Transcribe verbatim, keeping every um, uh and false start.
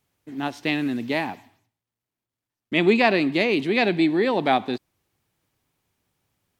not standing in the gap. Man, we got to engage. We got to be real about this.